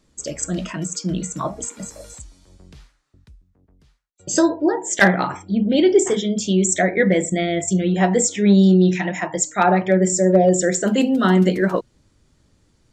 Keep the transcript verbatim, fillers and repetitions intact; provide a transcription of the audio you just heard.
when it comes to new small businesses. So let's start off. You've made a decision to start your business. You know, you have this dream, you kind of have this product or the service or something in mind that you're hoping